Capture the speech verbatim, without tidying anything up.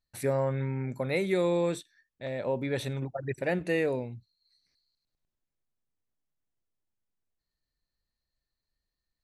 relación con ellos, eh, o vives en un lugar diferente, o...